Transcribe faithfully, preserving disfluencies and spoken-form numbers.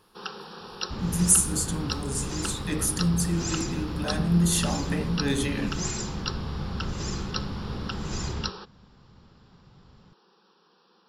This system was used extensively in planning the Champagne region.